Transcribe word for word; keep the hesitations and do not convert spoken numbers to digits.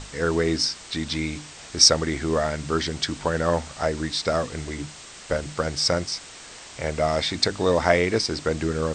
Airways G G is somebody who on version two point oh I reached out and we've been friends since. And uh, she took a little hiatus, has been doing her own